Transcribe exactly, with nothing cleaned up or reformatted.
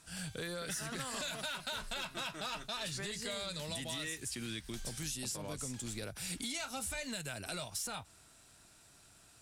Et euh, ah non. Je déconne, on l'embrasse. Didier, si tu nous écoutes. En plus, j'y ai sympa comme tout ce gars-là. Hier, Rafael Nadal. Alors ça...